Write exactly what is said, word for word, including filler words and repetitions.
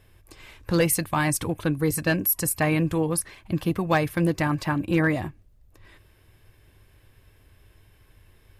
Police advised Auckland residents to stay indoors and keep away from the downtown area.